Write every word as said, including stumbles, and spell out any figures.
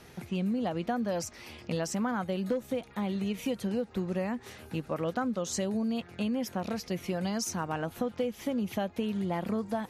cien mil habitantes en la semana del doce al dieciocho de octubre y por lo tanto se une en estas restricciones a Balazote, Cenizate, La Roda